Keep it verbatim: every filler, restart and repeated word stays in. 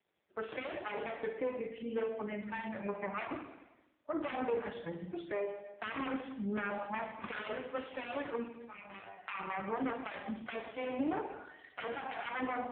bestellt, also ich habe gezählt, wie viele von den Teilen wir ungefähr haben und dann dementsprechend bestellt. Dann habe ich nochmals Teile bestellt und Amazon, das war nicht bei zehn Uhr. Also ich habe Amazon